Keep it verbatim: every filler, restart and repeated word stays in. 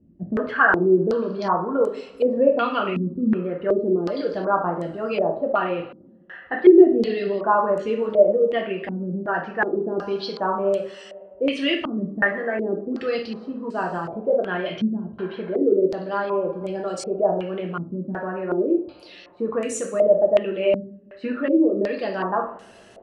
မချလို့လုပ်လို့မရဘူးလို့ Israel ကောင်းဆောင်တွေသူ့အနေနဲ့ပြောချင်ပါတယ်လို့သမ္မတဘိုင်ဒန်ပြောခဲ့တာဖြစ်ပါတယ်အပြစ်မဲ့ပြည်သူတွေကိုကာကွယ်ပေးဖို့နဲ့လူအသက်တွေကာကွယ်မှုကအဓိကဦးစားပေးဖြစ်ကြောင်းနဲ့ Israel ပါလက်စတိုင်းနိုင်ငံပူးတွဲတည်ရှိမှုကသာဒီပြဿနာရဲ့အဓိကအဖြစ်ဖြစ်တယ်လို့လည်းသမ္မတရဲ့ဒီနိုင်ငံတော်အခြေပြမိန့်ခွန်းထဲမှာပြောကြားသွားခဲ့ပါတယ်ယူကရိန်းစစ်ပွဲနဲ့ပတ်သက်လို့လည်းယူကရိန်းကိုအမေရိကန်ကနောက်